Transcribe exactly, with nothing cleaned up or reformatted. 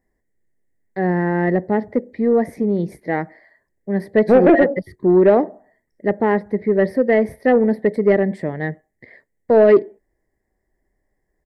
Eh, la parte più a sinistra, una specie di verde scuro, la parte più verso destra, una specie di arancione. Poi